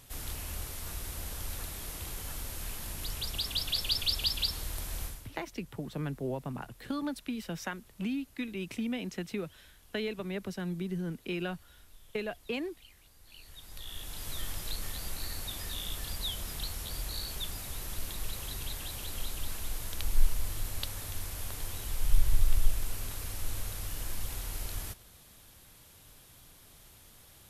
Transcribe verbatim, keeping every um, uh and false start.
Plastikposer, man bruger, hvor meget kød man spiser, samt ligegyldige klimainitiativer, der hjælper mere på samvittigheden, eller, eller end